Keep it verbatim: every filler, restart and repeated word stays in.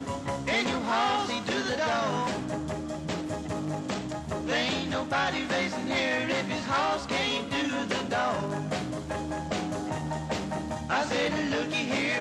and you haul me to the door. There ain't nobody racing here if his horse came to the door. I said, looky here,